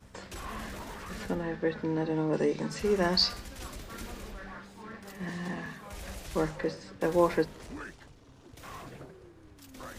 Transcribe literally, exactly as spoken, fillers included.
This one I've written, I don't know whether you can see that. Uh, work is uh, water.